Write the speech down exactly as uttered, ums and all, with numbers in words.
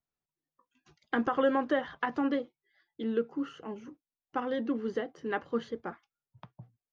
Un parlementaire, attendez ! Il le couche en joue. Parlez d'où vous êtes, n'approchez pas.